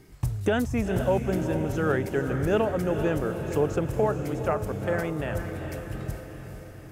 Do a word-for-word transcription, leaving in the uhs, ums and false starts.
Gun season opens in Missouri during the middle of November, so it's important we start preparing now.